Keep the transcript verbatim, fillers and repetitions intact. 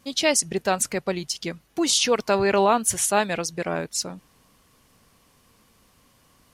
Не часть британской политики, пусть чертовы ирландцы сами разбираются.